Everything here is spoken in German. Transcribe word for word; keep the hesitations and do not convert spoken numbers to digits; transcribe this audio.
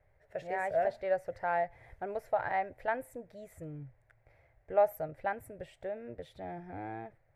Verstehst ja, du? Ja, ich verstehe das total. Man muss vor allem Pflanzen gießen. Blossom, Pflanzen bestimmen, bestimmen,